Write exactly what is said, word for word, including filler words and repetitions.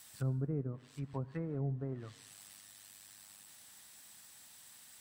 Sombrero y posee un velo.